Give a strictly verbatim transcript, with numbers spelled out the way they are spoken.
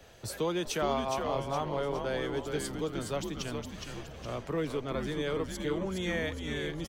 stoljeća, a znamo evo da je već deset godina zaštićen proizvod na razini Europske unije i